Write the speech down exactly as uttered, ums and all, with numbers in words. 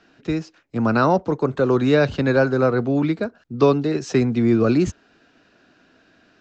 emanados por Contraloría General de la República, donde se individualiza